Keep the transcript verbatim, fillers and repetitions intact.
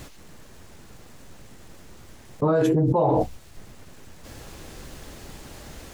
Ouais, je comprends.